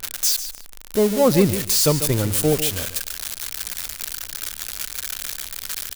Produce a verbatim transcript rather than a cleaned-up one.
There was in it something unfortunate.